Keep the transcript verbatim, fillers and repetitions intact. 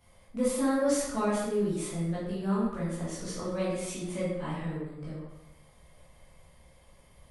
The sun was scarcely risen, but the young princess was already seated by her window.